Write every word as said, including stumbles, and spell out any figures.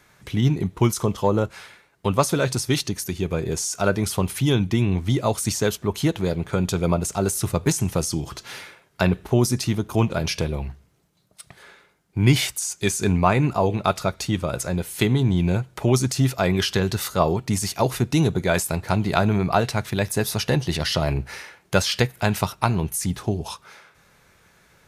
Disziplin, Impulskontrolle und was vielleicht das Wichtigste hierbei ist, allerdings von vielen Dingen, wie auch sich selbst blockiert werden könnte, wenn man das alles zu verbissen versucht, eine positive Grundeinstellung. Nichts ist in meinen Augen attraktiver als eine feminine, positiv eingestellte Frau, die sich auch für Dinge begeistern kann, die einem im Alltag vielleicht selbstverständlich erscheinen. Das steckt einfach an und zieht hoch.